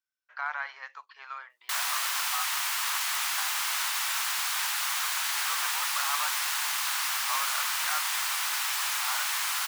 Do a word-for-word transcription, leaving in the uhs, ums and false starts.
सरकार आई है तो खेलो इंडिया और तमाम जो कि खेलों में बहुत बढ़ावा दे। और अभी आप देखेंगे कि भारत